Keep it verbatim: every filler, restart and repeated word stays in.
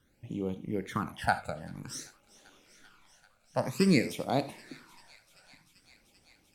you were, you were trying to trap aliens. But the thing is, right,